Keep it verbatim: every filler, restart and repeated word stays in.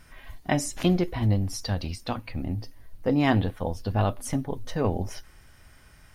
As independent studies document, the Neanderthals developed simple tools.